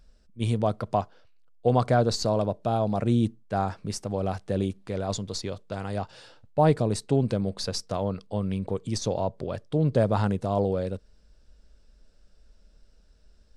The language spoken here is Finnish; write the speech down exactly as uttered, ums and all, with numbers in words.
mihin vaikkapa oma käytössä oleva pääoma riittää, mistä voi lähteä liikkeelle asuntosijoittajana, ja paikallistuntemuksesta on, on niin kuin iso apu, että tuntee vähän niitä alueita.